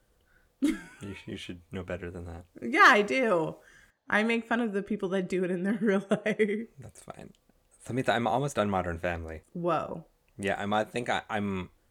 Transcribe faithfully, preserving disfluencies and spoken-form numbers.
you, you should know better than that. Yeah, I do. I make fun of the people that do it in their real life. That's fine. Samhita, I'm almost done Modern Family. Whoa. Yeah, I'm, I think I, I'm